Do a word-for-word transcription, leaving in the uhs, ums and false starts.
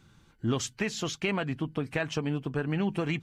Lo stesso schema di tutto il calcio minuto per minuto,